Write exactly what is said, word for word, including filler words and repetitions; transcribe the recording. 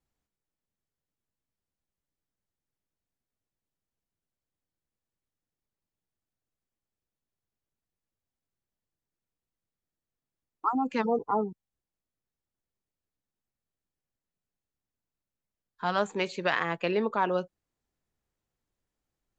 انا كمان قوي. خلاص ماشي بقى، هكلمك على الواتس.